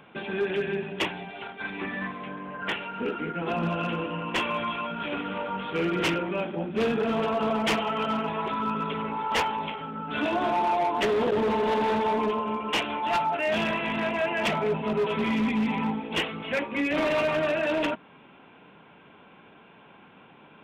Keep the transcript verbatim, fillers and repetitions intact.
Sería la condena. Todo de ti, que quiero.